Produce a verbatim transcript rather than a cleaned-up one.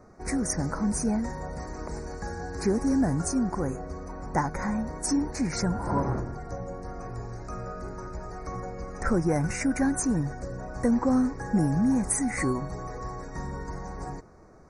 贮存空间，折叠门镜柜，打开精致生活。椭圆梳妆镜，灯光明灭自如。